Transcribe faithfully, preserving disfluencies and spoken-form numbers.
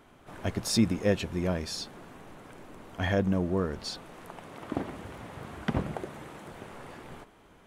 I could see the edge of the ice. I had no words.